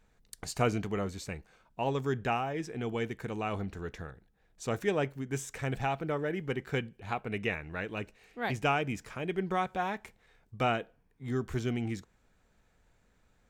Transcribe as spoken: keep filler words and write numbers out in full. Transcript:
This ties into what I was just saying. Oliver dies in a way that could allow him to return. So I feel like we, this kind of happened already, but it could happen again, right? Like right. he's died, he's kind of been brought back, but you're presuming he's